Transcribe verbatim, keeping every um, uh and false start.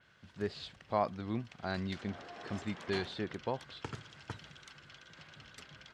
this part of the room and you can complete the circuit box.